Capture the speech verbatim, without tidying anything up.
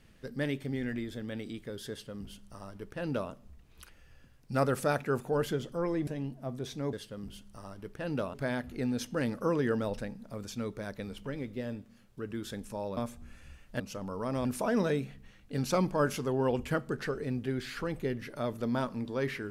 that many communities and many ecosystems uh, depend on. Another factor, of course, is early melting of the snow systems uh, depend on snowpack in the spring, earlier melting of the snowpack in the spring, again reducing fall off and summer runoff. And finally, in some parts of the world, temperature-induced shrinkage of the mountain glaciers